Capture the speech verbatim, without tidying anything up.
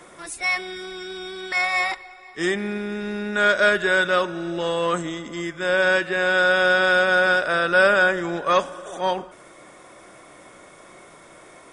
مسمى إن أجل الله إذا جاء لا يؤخر